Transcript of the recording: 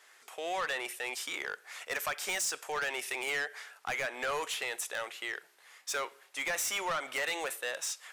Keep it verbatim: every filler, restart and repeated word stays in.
support anything here. And if I can't support anything here, I got no chance down here. So do you guys see where I'm getting with this?